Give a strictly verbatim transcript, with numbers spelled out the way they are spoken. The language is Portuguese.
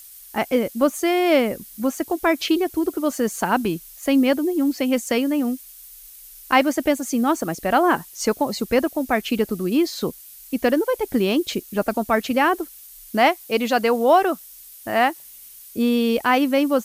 Eh eh, você você compartilha tudo que você sabe, sem medo nenhum, sem receio nenhum. Aí você pensa assim: "Nossa, mas espera lá, se eu co se o Pedro compartilha tudo isso, então ele não vai ter cliente, já está compartilhado, né, ele já deu o ouro", né. E aí vem vo